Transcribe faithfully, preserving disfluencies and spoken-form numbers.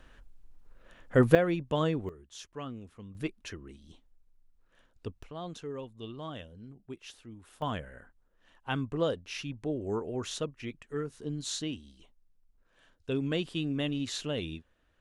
Her very byword sprung from victory, the planter of the lion which threw fire, and blood she bore o'er subject earth and sea. Though making many slaves,